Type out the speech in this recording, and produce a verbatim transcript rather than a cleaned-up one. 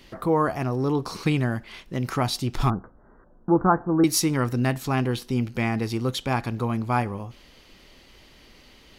hardcore and a little cleaner than crusty punk. We'll talk to the lead singer of the Ned Flanders-themed band as he looks back on going viral.